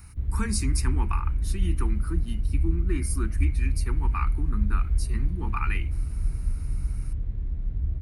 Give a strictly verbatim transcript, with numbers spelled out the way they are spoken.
宽型前握把是一种可以提供类似垂直前握把功能的前握把类。